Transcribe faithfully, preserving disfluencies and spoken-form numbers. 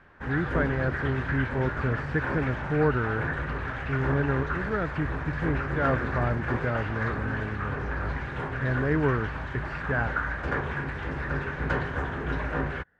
refinancing people to six and a quarter in it was around two, between two thousand five and two thousand eight when they were, and they were ecstatic.